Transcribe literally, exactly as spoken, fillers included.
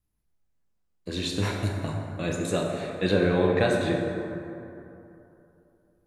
Juste, ouais, c'est ça. Et j'avais vraiment le casque, j'ai